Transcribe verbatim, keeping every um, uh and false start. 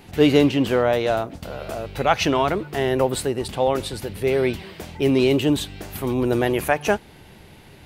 These engines are a, uh, a production item, and obviously there's tolerances that vary in the engines from the manufacturer.